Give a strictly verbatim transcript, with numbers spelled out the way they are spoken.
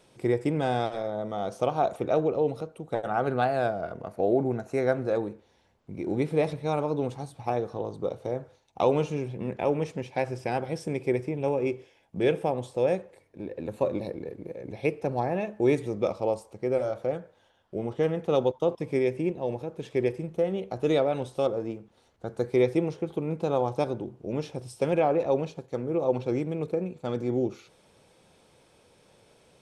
الكرياتين ما ما الصراحه في الاول اول ما خدته كان عامل معايا مفعول ونتيجه جامده قوي. ج- وجي في الاخر كده وانا باخده مش حاسس بحاجه خلاص بقى فاهم. او مش مش او مش مش حاسس يعني. انا بحس ان الكرياتين اللي هو ايه بيرفع مستواك ل- لف... ل- ل- لحته معينه ويثبت بقى خلاص انت كده فاهم. والمشكله ان انت لو بطلت كرياتين او ما خدتش كرياتين تاني هترجع بقى للمستوى القديم. فانت الكرياتين مشكلته ان انت لو هتاخده ومش هتستمر عليه او مش هتكمله او مش هتجيب منه تاني فما تجيبوش.